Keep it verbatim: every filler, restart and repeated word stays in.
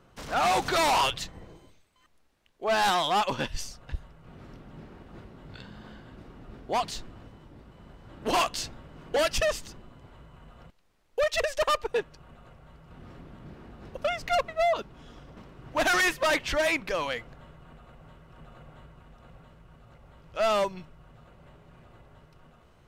Oh God! Well, that was... What? What? What just... What just happened? What is going on? Where is my train going? Um...